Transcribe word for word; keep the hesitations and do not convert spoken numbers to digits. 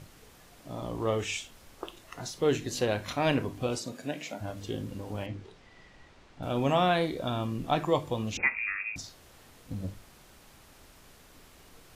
uh, Roche. I suppose you could say a kind of a personal connection I have to him in a way. Uh, when I um, I grew up on the in the